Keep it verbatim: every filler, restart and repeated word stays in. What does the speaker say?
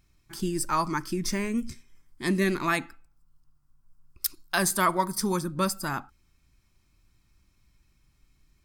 keys off my keychain. And then, like, I start walking towards the bus stop.